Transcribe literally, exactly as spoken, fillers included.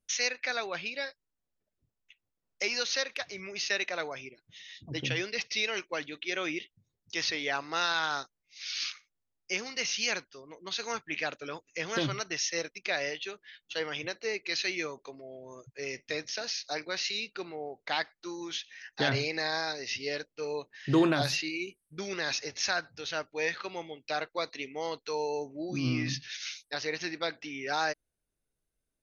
cerca a La Guajira, he ido cerca y muy cerca a La Guajira. De Ok. hecho, hay un destino al cual yo quiero ir que se llama, es un desierto, no, no sé cómo explicártelo, es una Sí. zona desértica, de hecho, o sea, imagínate, qué sé yo, como eh, Texas, algo así, como cactus, Ya. arena, desierto, Dunas. así, dunas, exacto, o sea, puedes como montar cuatrimoto, Mm, buggies, hacer este tipo de actividades.